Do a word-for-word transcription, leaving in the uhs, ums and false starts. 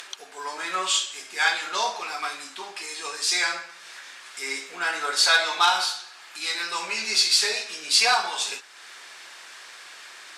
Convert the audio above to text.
o por lo menos este año no con la magnitud que ellos desean, eh, un aniversario más, y en el dos mil dieciséis iniciamos